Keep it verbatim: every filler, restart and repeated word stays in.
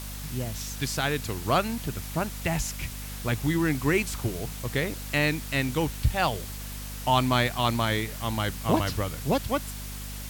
yes. decided to run to the front desk like we were in grade school, okay, and and go tell on my on my on my on what? my brother. What what?